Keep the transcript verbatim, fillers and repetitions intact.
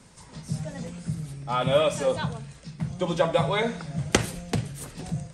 It's gonna be. I know. So that one. Double jab that way.